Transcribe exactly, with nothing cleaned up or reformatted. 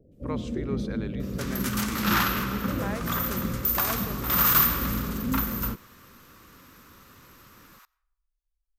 Prosfilos elelitanem.